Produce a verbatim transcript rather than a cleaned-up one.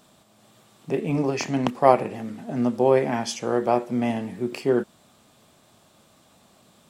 The Englishman prodded him, and the boy asked her about the man who cured her.